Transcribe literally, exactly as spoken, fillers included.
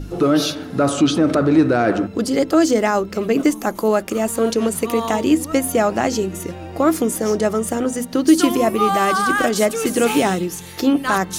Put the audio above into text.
da sustentabilidade. O diretor-geral também destacou a criação de uma secretaria especial da agência, com a função de avançar nos estudos de viabilidade de projetos hidroviários que impactam